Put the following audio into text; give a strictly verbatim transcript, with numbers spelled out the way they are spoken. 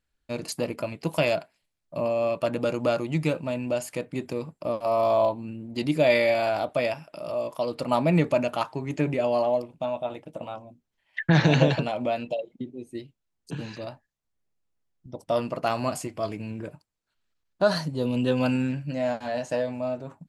mayoritas dari kami tuh kayak uh, pada baru-baru juga main basket gitu. Um, jadi kayak apa ya? Uh, kalau turnamen ya pada kaku gitu di awal-awal pertama kali ke turnamen. Ada kena bantai gitu sih, sumpah. Untuk tahun pertama sih paling enggak. Ah, zaman-zamannya S M A tuh